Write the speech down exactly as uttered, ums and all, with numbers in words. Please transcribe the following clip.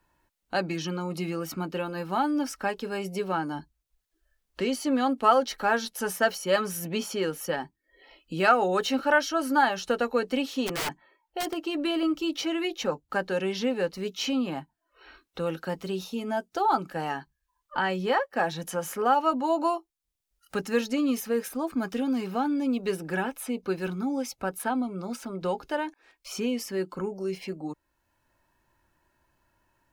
Обиженно удивилась Матрёна Ивановна, вскакивая с дивана. «Ты, Семён Палыч, кажется, совсем взбесился. Я очень хорошо знаю, что такое трихина. Этакий беленький червячок, который живет в ветчине. Только трихина тонкая, а я, кажется, слава богу...» В подтверждении своих слов Матрёна Ивановна не без грации повернулась под самым носом доктора всею своей круглой фигурой.